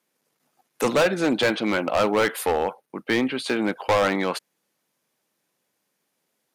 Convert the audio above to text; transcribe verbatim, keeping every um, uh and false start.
The ladies and gentlemen I work for would be interested in acquiring your